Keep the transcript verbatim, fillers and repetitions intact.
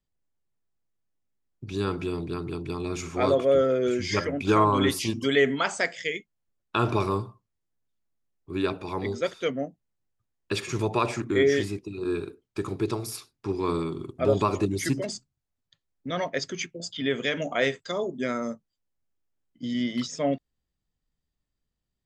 Bien, bien, bien, bien, bien. Là, je vois que Alors, tu, euh, tu je suis gères en train de bien le les, tu- de site les massacrer. un par un. Oui, apparemment. Exactement. Est-ce que tu ne vas pas tu- euh, Et utiliser tes, tes compétences pour euh, alors, tu, bombarder le tu site? penses, non, non, est-ce que tu penses qu'il est vraiment A F K ou bien ils, ils sont